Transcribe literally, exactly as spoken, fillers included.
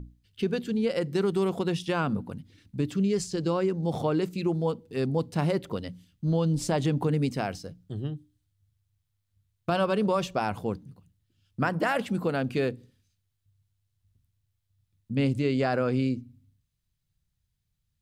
که بتونه یه عده رو دور خودش جمع کنه، بتونه یه صدای مخالفی رو متحد کنه، منسجم کنه، میترسه. بنابراین باهاش برخورد میکنه. من درک میکنم که مهدی یراحی